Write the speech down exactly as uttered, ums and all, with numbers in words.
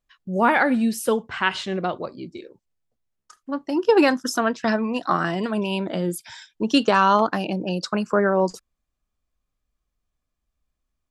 Why are you so passionate about what you do? Well, thank you again for so much for having me on. My name is Nikki Gal. I am a twenty-four year old